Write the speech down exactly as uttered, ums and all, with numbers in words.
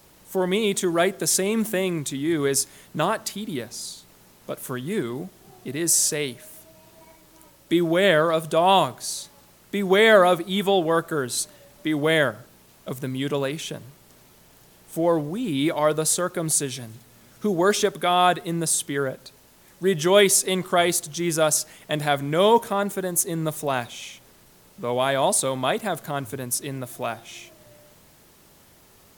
For me to write the same thing to you is not tedious, but for you it is safe. Beware of dogs. Beware of evil workers. Beware of the mutilation. For we are the circumcision, who worship God in the Spirit, rejoice in Christ Jesus, and have no confidence in the flesh, though I also might have confidence in the flesh.